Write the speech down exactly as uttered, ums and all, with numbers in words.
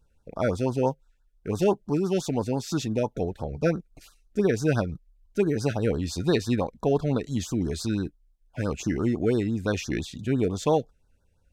啊，有时候说，有时候不是说什么什么事情都要沟通，但这个也是很，这个也是很有意思，这也是一种沟通的艺术，也是很有趣。我也我也一直在学习，就有的时候